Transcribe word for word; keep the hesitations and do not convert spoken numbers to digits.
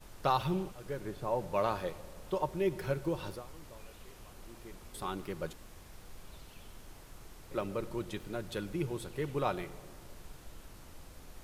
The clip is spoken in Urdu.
تاہم اگر رساؤ بڑا ہے تو اپنے گھر کو ہزاروں ڈالر کے پانی کے نقصان کے بجائے پلمبر کو جتنا جلدی ہو سکے بلا لیں۔